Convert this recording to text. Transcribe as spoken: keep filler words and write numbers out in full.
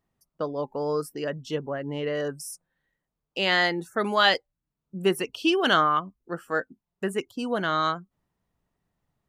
the locals, the Ojibwe natives. And from what Visit Keweenaw refer Visit Keweenaw